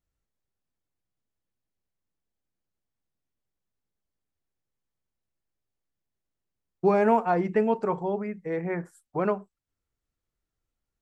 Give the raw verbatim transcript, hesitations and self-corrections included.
Bueno, ahí tengo otro hobby, es, es, bueno,